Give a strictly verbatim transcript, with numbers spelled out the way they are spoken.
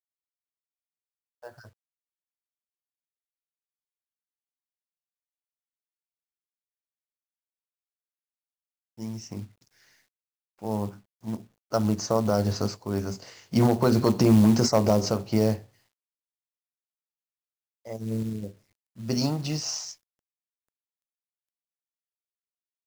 Aham. Sim, sim. Pô, hum, dá muito saudade essas coisas. E uma coisa que eu tenho muita saudade, sabe o que é? É brindes.